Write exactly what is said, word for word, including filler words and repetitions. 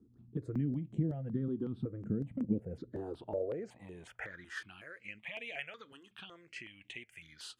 It's a new week here on the Daily Dose of Encouragement. With us, as always, is Patty Schneier. And Patty, I know that when you come to tape these